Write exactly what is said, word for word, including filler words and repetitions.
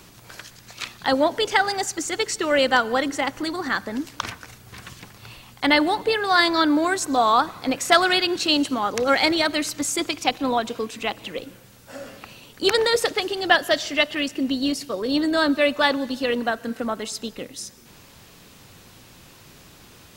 I won't be telling a specific story about what exactly will happen, and I won't be relying on Moore's law, an accelerating change model, or any other specific technological trajectory. Even though thinking about such trajectories can be useful, and even though I'm very glad we'll be hearing about them from other speakers.